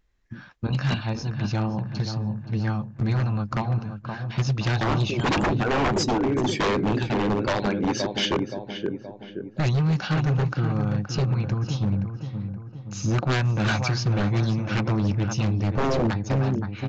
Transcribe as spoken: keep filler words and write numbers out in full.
门槛还是比较就是比较没有那么高的，还是比较容易学的。反正我记得你学门槛没那么高吗？你是是对，因为它的那个键位都挺直观的，就是每个音它都一个键，对吧？就摆在那里，